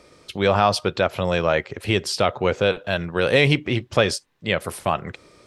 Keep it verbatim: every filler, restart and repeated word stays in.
wheelhouse, but definitely like if he had stuck with it and really, and he he plays, you know, for fun,